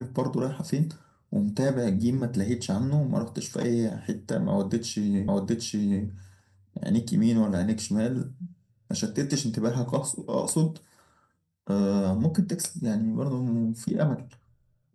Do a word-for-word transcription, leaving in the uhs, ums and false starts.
برضه رايحة فين، ومتابع الجيم ما تلهيتش عنه، ما رحتش في أي حتة، ما وديتش ما وديتش عينيك يمين ولا عينيك شمال، ما شتتش انتباهك، أقص- أقصد. آه ممكن تكسب يعني برضه، في أمل.